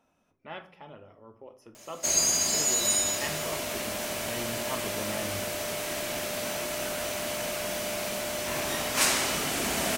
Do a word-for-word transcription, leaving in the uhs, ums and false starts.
Nav Canada reports that subsequent and crossings may encounter remaining.